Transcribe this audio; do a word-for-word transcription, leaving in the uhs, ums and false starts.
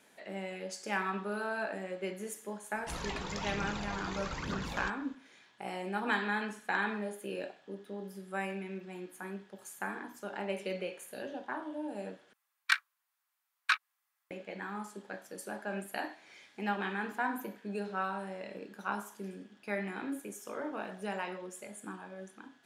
Euh, j'étais en bas euh, de dix pour cent, j'étais vraiment, vraiment bas pour une femme. Euh, normalement, une femme, là, c'est autour du vingt, même vingt-cinq pour cent, sur, avec le DEXA, je parle, là, euh, l'impédance ou quoi que ce soit comme ça. Mais normalement, une femme, c'est plus gras, euh, grasse qu'une, qu'un homme, c'est sûr, euh, dû à la grossesse, malheureusement.